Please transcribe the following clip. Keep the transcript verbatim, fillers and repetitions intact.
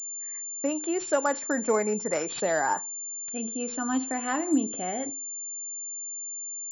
Thank you so much for joining today, Sarah. Thank you so much for having me, Kit.